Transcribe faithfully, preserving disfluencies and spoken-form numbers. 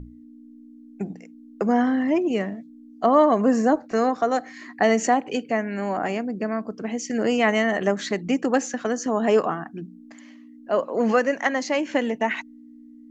د ما هي آه بالضبط، هو خلا أنا ساعات إيه كانوا أيام الجامعة كنت باحس إنه إيه يعني أنا لو شدّيته بس خلاص هو هيُقع، أ وبعدين أنا شايفة اللي تحت.